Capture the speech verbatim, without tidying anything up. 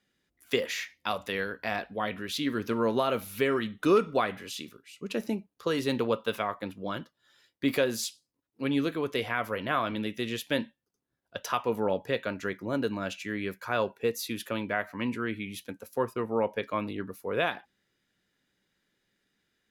fish out there at wide receiver. There were a lot of very good wide receivers, which I think plays into what the Falcons want, because when you look at what they have right now, I mean, they, they just spent a top overall pick on Drake London last year. You have Kyle Pitts, who's coming back from injury, who you spent the fourth overall pick on the year before that.